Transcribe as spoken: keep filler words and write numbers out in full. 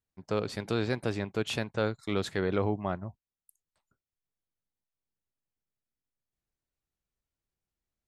Ciento- ciento sesenta, ciento ochenta los que ve el ojo humano.